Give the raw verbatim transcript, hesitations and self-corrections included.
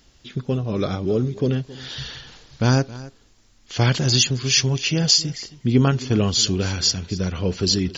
میکنه، حالا احوال میکنه. بعد فرد ازش میپرسه شما کی هستید؟ میگه من فلان سوره هستم که در حافظه